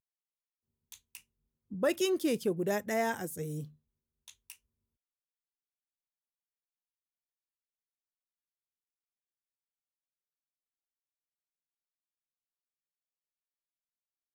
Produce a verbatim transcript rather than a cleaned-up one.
Baƙin keke guda ɗaya a tsaye.